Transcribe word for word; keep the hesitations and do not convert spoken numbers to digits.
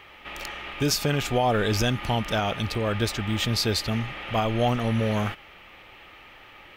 This finished water is then pumped out into our distribution system by one or more